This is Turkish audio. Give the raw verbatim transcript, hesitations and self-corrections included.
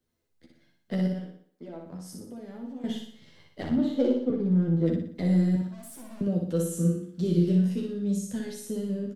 Eee, ya aslında bayağı var. E, ama şey sorayım önce. Eee, nasıl bir moddasın? Gerilim filmi mi istersin?